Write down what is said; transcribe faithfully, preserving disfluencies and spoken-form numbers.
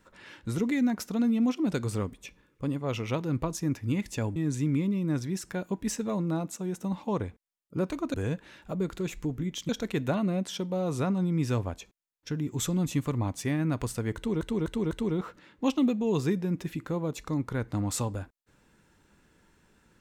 Z drugiej jednak strony nie możemy tego zrobić, ponieważ żaden pacjent nie chciał z imienia i nazwiska opisywał, na co jest on chory. Dlatego też, aby ktoś publicznie, też takie dane trzeba zanonimizować, czyli usunąć informacje, na podstawie których, których, których, których można by było zidentyfikować konkretną osobę.